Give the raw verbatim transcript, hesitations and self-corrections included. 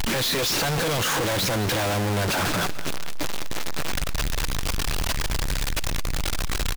que si es tanquen els forats d'entrada amb una tapa.